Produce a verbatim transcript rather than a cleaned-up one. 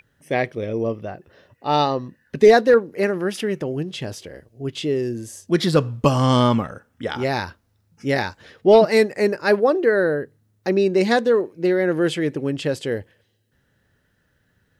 Exactly. I love that. Um, but they had their anniversary at the Winchester, which is which is a bummer. Yeah. Yeah. Yeah. Well, and and I wonder, I mean, they had their their anniversary at the Winchester.